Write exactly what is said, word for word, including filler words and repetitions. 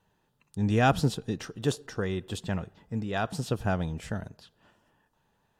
In the absence of it, just trade, just generally, in the absence of having insurance,